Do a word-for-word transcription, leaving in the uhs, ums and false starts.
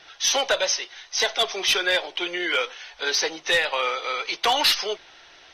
sont tabassés. Certains fonctionnaires en tenue euh, sanitaire euh, étanche font